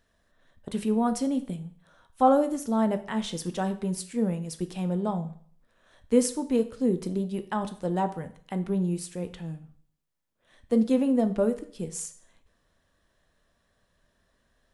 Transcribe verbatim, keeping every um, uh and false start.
But if you want anything, follow this line of ashes which I have been strewing as we came along. This will be a clue to lead you out of the labyrinth and bring you straight home." Then giving them both a kiss,